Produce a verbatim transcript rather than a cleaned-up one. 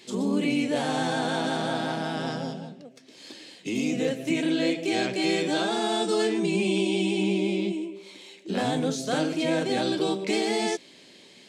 oscuridad y decirle que ha quedado en mí la nostalgia de algo que